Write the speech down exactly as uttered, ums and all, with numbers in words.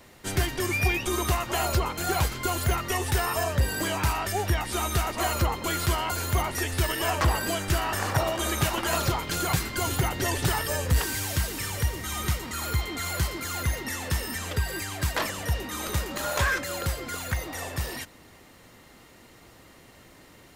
Straight through the squeeze, through the bomb, now drop. Yo, don't stop, don't stop. We're eyes, gas out, eyes, now drop. Waistline, five, six, seven, now drop. One time, all in together, now drop. Yo, don't stop, don't stop.